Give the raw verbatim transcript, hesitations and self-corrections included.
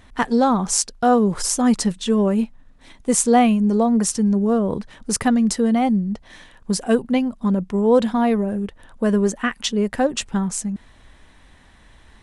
At last, oh, sight of joy! This lane, the longest in the world, was coming to an end, was opening on a broad high road where there was actually a coach passing.